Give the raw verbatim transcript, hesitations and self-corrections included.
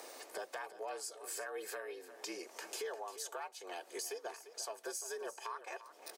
that that was very, very deep. Here, where I'm scratching it, you see that? So if this is in your pocket,